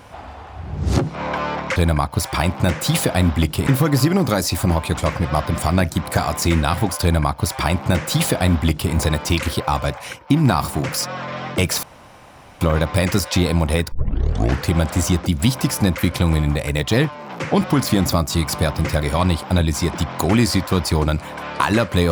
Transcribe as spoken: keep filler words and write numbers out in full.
Trainer Markus Peintner tiefe Einblicke. In Folge siebenunddreißig von Hockey O'Clock mit Martin Pfanner gibt K A C-Nachwuchstrainer Markus Peintner tiefe Einblicke in seine tägliche Arbeit im Nachwuchs. Ex-Florida Panthers G M und Head thematisiert die wichtigsten Entwicklungen in der N H L und Puls vierundzwanzig-Expertin Terry Hornig analysiert die Goalie-Situationen aller Playoffs